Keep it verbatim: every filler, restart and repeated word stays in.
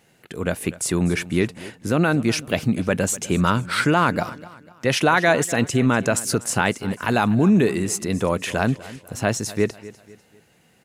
oder Fiktion gespielt, sondern wir sprechen über das Thema Schlager. Der Schlager ist ein Thema, das zurzeit in aller Munde ist in Deutschland. Das heißt, es wird